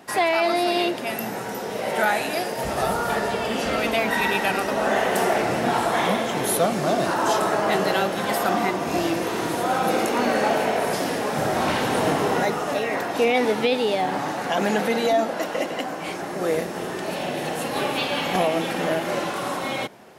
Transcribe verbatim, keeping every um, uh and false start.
Sailing. So you can dry it. Over there, do you need another one? Thank you so much. And then I'll give you some hand cream. Right there. You're in the video. I'm in the video? Where? Oh, okay.